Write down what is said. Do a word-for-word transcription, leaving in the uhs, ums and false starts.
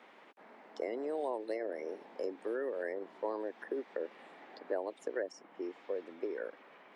Daniel O'Leary, a brewer and former cooper, developed the recipe for the beer.